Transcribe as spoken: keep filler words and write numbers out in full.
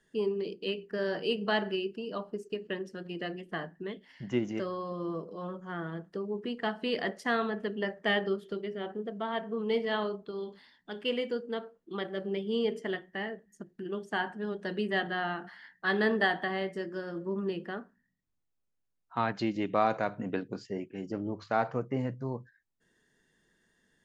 इन एक एक बार गई थी ऑफिस के फ्रेंड्स वगैरह के साथ में। जी जी। तो अ, हाँ, तो वो भी काफी अच्छा मतलब लगता है दोस्तों के साथ, मतलब बाहर घूमने जाओ तो अकेले तो उतना मतलब नहीं अच्छा लगता है, सब लोग साथ में हो तभी ज्यादा आनंद आता है जगह घूमने का। हाँ जी जी, बात आपने बिल्कुल सही कही। जब लोग साथ होते हैं तो